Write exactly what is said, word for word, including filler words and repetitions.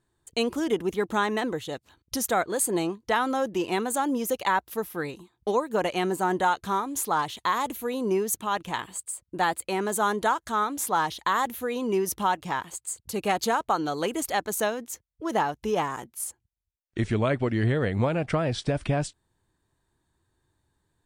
Included with your Prime membership. To start listening, download the Amazon Music app for free or go to amazon.com slash ad-free news podcasts. That's amazon.com slash ad-free news podcasts to catch up on the latest episodes without the ads. If you like what you're hearing, why not try a StephCast?